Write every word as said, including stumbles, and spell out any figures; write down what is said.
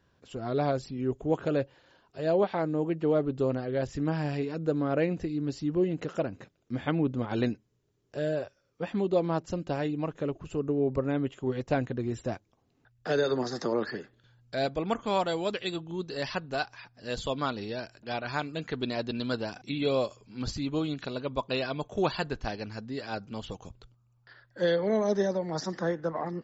su-aalahaas iyo kuwo kale ayaa waxaa nooga jawaabi doona agaasimaha hay-adda maaraynta iyo masiibooyinka qaranka maxamuud macalin. maxamuud waa mahadsan tahay, mar kale kusoo dhawow barnaamijka wicitaanka dhegeysta. aad aad u mahadsantahay walaalkay. bal marka hore wadciga guud ee hadda ee Soomaaliya gaar ahaan dhanka bini'aadanimada iyo masiibooyinka laga baqaya ama kuwa hadda taagan haddii aad noo soo koobto. walaal aad aad u mahadsantahay. dabcan